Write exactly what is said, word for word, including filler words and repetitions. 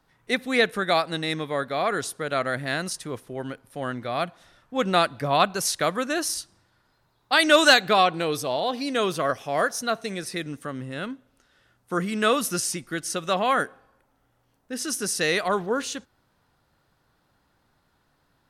If we had forgotten the name of our God or spread out our hands to a foreign God, would not God discover this? I know that God knows all. He knows our hearts. Nothing is hidden from him, for he knows the secrets of the heart. This is to say, our worship